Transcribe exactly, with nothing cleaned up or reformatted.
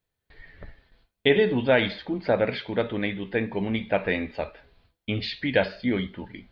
Eredu da hizkuntza berreskuratu nahi duten komunitateentzat, inspirazio iturri.